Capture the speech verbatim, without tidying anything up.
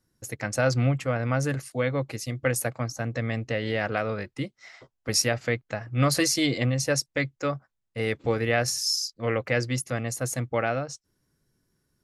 te cansabas mucho, además del fuego que siempre está constantemente ahí al lado de ti, pues sí afecta. No sé si en ese aspecto eh, podrías, o lo que has visto en estas temporadas,